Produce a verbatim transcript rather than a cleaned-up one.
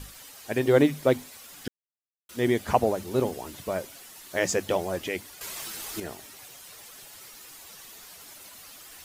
I didn't do any, like, maybe a couple, like, little ones, but like I said, don't let Jake, you know,